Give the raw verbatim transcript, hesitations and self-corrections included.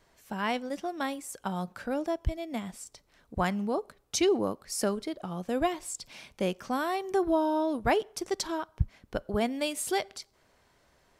Five little mice all curled up in a nest. One woke, two woke, so did all the rest. They climbed the wall right to the top, but when they slipped,